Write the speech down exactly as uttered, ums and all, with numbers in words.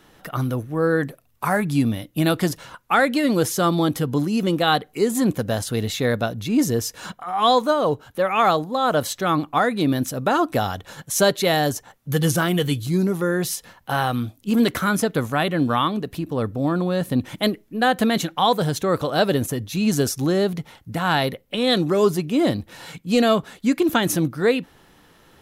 on the word argument, you know, because arguing with someone to believe in God isn't the best way to share about Jesus, although there are a lot of strong arguments about God, such as the design of the universe, um, even the concept of right and wrong that people are born with, and, and not to mention all the historical evidence that Jesus lived, died, and rose again. You know, you can find some great